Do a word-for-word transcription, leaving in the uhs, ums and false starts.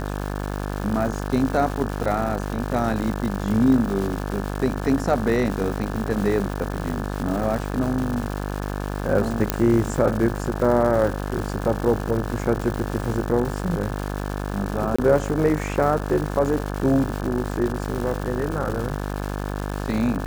Mas quem tá por trás, quem tá ali pedindo, tem, tem que saber, então tem que entender do que tá pedindo, senão eu acho que não... É, não... você tem que saber o que você tá, que você tá propondo pro ChatGPT fazer pra você, né? Exato. Eu acho meio chato ele fazer tudo por você e você não vai aprender nada, né? Sim,